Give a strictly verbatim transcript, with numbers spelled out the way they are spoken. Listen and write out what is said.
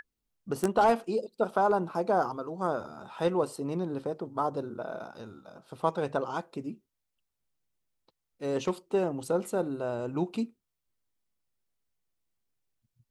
بس انت عارف ايه اكتر فعلا حاجة عملوها حلوة السنين اللي فاتوا بعد ال ال في فترة العك دي؟ آه، شفت مسلسل آه، لوكي.